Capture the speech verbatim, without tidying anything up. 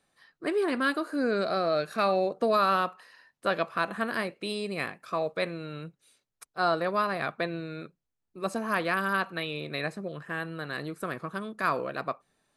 ไม่มีอะไรมากก็คือ เอ่อ เขาตัวจักรพรรดิฮั่นไอตี้เนี่ย เขาเป็น เอ่อ เรียกว่าอะไรอะ เป็นรัชทายาทใน ในราชวงศ์ฮั่นอะนะ ยุคสมัยค่อนข้างเก่าแล้วแบบ